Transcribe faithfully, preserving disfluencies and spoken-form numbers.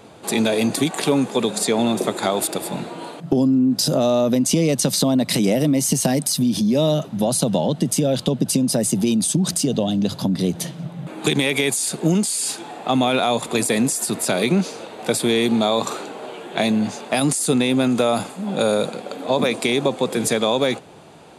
In der Entwicklung, Produktion und Verkauf davon. Und äh, wenn ihr jetzt auf so einer Karrieremesse seid wie hier, was erwartet ihr euch da, beziehungsweise wen sucht ihr da eigentlich konkret? Primär geht es uns einmal auch Präsenz zu zeigen, dass wir eben auch ein ernstzunehmender äh, Arbeitgeber, potenzieller Arbeitgeber